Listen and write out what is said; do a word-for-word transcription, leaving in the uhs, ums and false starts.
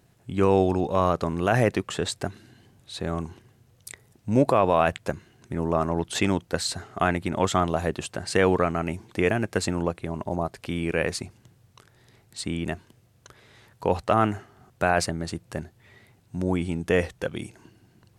jouluaaton lähetyksestä. Se on mukavaa, että minulla on ollut sinut tässä ainakin osan lähetystä seurannani. Tiedän, että sinullakin on omat kiireesi siinä. Kohtaan pääsemme sitten muihin tehtäviin.